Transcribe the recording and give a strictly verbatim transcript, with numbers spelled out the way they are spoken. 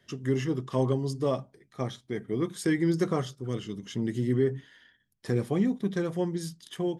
Çok görüşüyorduk. Kavgamızı da karşılıklı yapıyorduk. Sevgimizi de karşılıklı paylaşıyorduk. Şimdiki gibi telefon yoktu. Telefon biz çok